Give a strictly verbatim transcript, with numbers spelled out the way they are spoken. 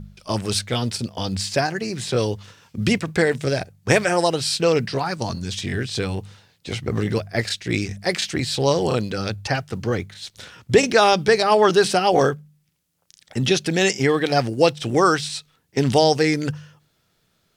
of Wisconsin on Saturday, so be prepared for that. We haven't had a lot of snow to drive on this year, so just remember to go extra, extra slow and uh, tap the brakes. Big, uh, big hour this hour. In just a minute here, we're going to have What's Worse involving